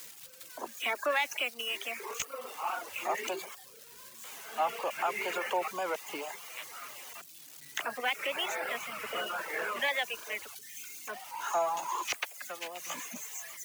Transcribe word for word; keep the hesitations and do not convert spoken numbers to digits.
आपको बात करनी है क्या? आपके जो आपको आपके जो टॉप में बैठी है आपको बात करनी है? राजा एक मिनट। हाँ चलो।